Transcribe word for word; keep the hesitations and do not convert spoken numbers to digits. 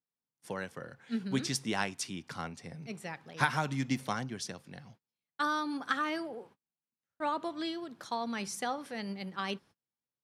forever, mm-hmm. which is the I T content. Exactly. How, how do you define yourself now? Um, I w- probably would call myself an, an I T